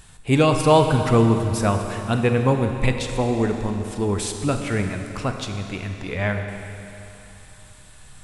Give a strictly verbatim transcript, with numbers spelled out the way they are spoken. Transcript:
He lost all control of himself and in a moment pitched forward upon the floor, spluttering and clutching at the empty air.